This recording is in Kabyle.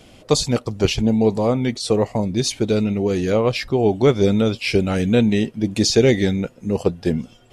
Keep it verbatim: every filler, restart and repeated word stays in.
Aṭas n iqeddacen imuḍan i yettruḥun d iseflan n waya acku ugaden ad ččen ɛinani deg yisragen n uxeddim.